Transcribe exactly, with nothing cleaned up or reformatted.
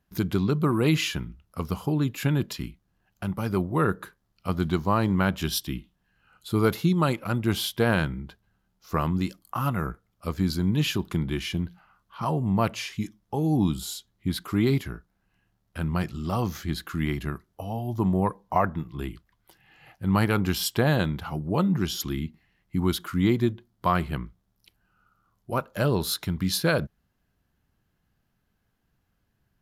the deliberation of the Holy Trinity and by the work of the Divine Majesty, so that he might understand from the honor of his initial condition how much he owes his Creator, and might love his Creator all the more ardently, and might understand how wondrously he was created by him. What else can be said?